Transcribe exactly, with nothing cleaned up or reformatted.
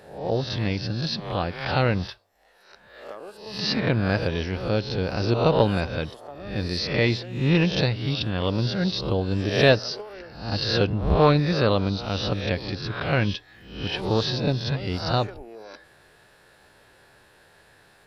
alternating the supplied current. The second method is referred to as a bubble method. In this case, miniature heating elements are installed in the jets. At a certain point, these elements are subjected to current, which forces them to heat up.